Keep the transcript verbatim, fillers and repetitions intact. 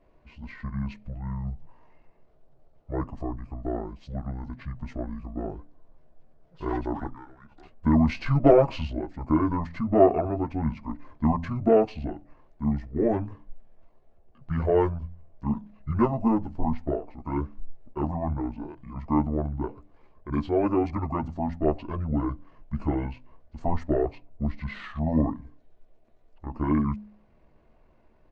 It's the shittiest blue microphone you can buy. It's literally the cheapest one you can buy. And uh, there was two boxes left, okay? There was two boxes. I don't know if I told you this, Chris. There were two boxes left. There was one behind. There, you never grab the first box, okay? Everyone knows that. You just grab the one in the back. And it's not like I was going to grab the first box anyway, because the first box was destroyed. Okay?